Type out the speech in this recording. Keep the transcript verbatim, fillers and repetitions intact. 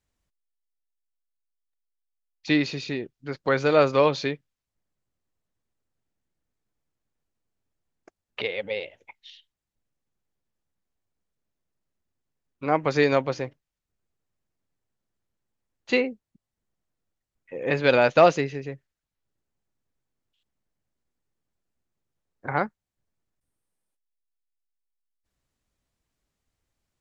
Sí, sí, sí. Después de las dos, sí. Qué ver. No, pues sí, no, pues sí. Sí, es verdad. Estaba, sí, sí, sí. Ajá.